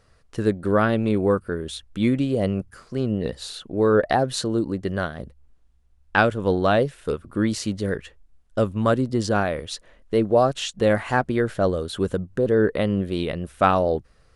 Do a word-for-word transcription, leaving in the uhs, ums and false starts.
To the grimy workers, beauty and cleanness were absolutely denied. Out of a life of greasy dirt, of muddy desires, they watched their happier fellows with a bitter envy and foul